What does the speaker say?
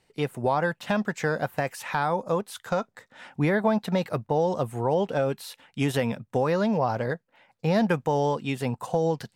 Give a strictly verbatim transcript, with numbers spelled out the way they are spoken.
If water temperature affects how oats cook, we are going to make a bowl of rolled oats using boiling water and a bowl using cold